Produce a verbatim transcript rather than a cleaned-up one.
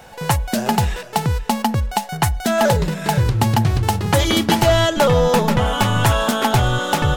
Baby girl, oh.